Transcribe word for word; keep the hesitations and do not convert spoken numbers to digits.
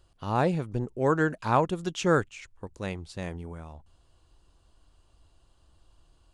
"I have been ordered out of the church," proclaimed Samuel.